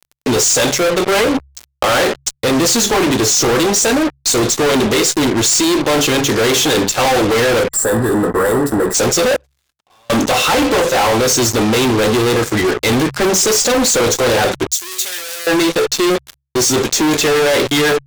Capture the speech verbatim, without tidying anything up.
in the center of the brain, all right? And this is going to be the sorting center, so it's going to basically receive a bunch of integration and tell where to send it in the brain to make sense of it. Um, the hypothalamus is the main regulator for your endocrine system, so it's going to have the pituitary underneath it too. This is the pituitary right here.